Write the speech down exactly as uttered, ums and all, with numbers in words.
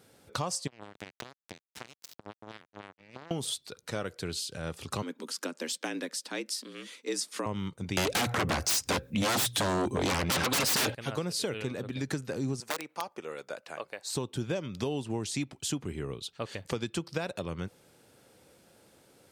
costume most characters uh, for comic books got their spandex tights mm-hmm. is from the acrobats that used to yeah, Hagona Circle because it was very popular at that time. Okay. So to them, those were superheroes. Okay. So they took that element